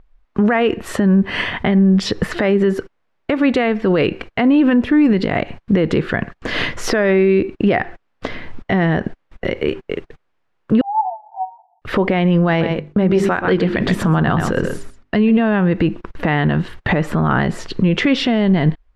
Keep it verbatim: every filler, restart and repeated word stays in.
rates and and phases every day of the week, and even through the day they're different. So yeah, uh, your for gaining weight may be slightly different to someone else's. And you know I'm a big fan of personalised nutrition and